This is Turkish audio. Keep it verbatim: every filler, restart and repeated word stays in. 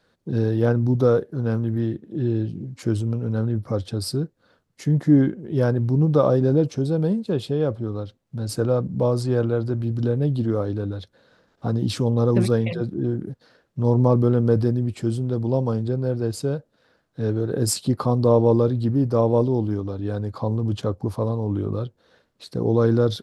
E, yani bu da önemli bir e, çözümün önemli bir parçası. Çünkü yani bunu da aileler çözemeyince şey yapıyorlar. Mesela bazı yerlerde birbirlerine giriyor aileler. Hani iş onlara Tabii uzayınca ki. e, normal böyle medeni bir çözüm de bulamayınca neredeyse e, böyle eski kan davaları gibi davalı oluyorlar. Yani kanlı bıçaklı falan oluyorlar. İşte olaylar